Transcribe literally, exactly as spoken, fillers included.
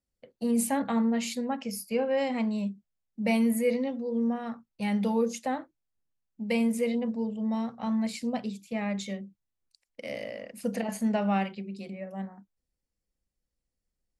İnsan anlaşılmak istiyor ve hani benzerini bulma, yani doğuştan benzerini bulma, anlaşılma ihtiyacı e, fıtratında var gibi geliyor bana.